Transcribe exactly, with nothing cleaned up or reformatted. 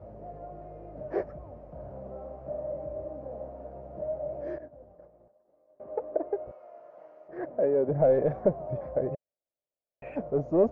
ايوه دي حقيقة دي حقيقة. بس بص